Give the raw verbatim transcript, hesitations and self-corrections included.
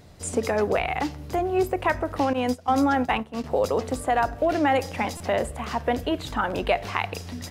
To go where, then use the Capricornian's online banking portal to set up automatic transfers to happen each time you get paid.